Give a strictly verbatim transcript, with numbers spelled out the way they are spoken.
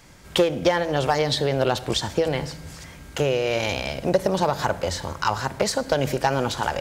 que ya nos vayan subiendo las pulsaciones, que empecemos a bajar peso, a bajar peso tonificándonos a la vez.